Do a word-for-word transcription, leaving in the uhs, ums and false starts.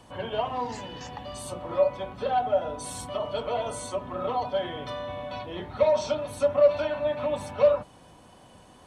Кляну супроти тебе ста тебе супроти, і кожен супротивник у скорбі.